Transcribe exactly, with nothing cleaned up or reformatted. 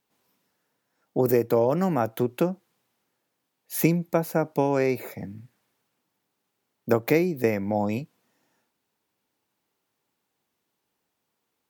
U de tono matuto simpasa poegen. Dokej de moi